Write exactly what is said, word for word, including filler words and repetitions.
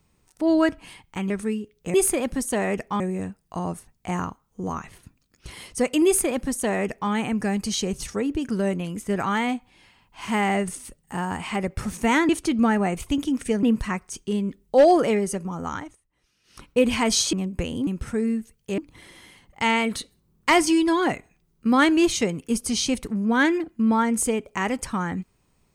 forward and every area. This episode on area of our life. So in this episode, I am going to share three big learnings that I have uh, had a profound, shifted my way of thinking, feeling, impact in all areas of my life. It has shifted and been improved. And as you know, my mission is to shift one mindset at a time